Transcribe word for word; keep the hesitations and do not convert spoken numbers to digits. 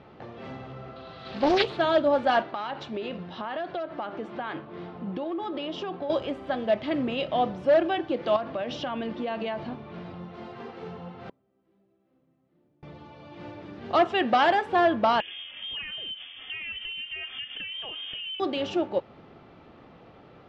वहीं साल दो हज़ार पाँच में भारत और पाकिस्तान दोनों देशों को इस संगठन में ऑब्जर्वर के तौर पर शामिल किया गया था और फिर बारह साल बाद दोनों देशों को